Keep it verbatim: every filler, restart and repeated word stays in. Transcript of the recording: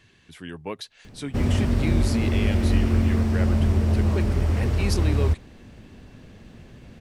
for your books, so you should use the A M Z Reviewer Grabber tool to quickly and easily locate